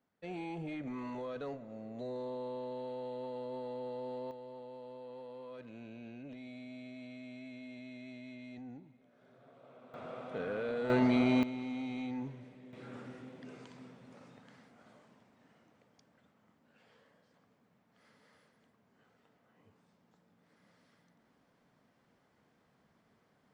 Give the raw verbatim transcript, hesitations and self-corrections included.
عليهم ولا الضالين آمين.